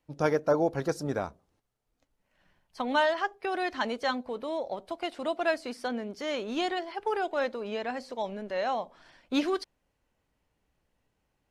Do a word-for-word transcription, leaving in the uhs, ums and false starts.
검토하겠다고 밝혔습니다. 정말 학교를 다니지 않고도 어떻게 졸업을 할 수 있었는지 이해를 해보려고 해도 이해를 할 수가 없는데요. 이후